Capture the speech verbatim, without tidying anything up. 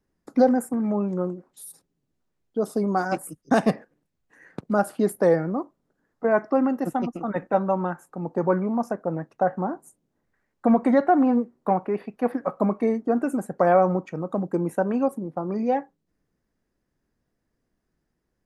Planes son muy ñoños. Yo soy más, más fiestero, ¿no? Pero actualmente estamos conectando más, como que volvimos a conectar más. Como que yo también, como que dije, qué fl- como que yo antes me separaba mucho, ¿no? Como que mis amigos y mi familia,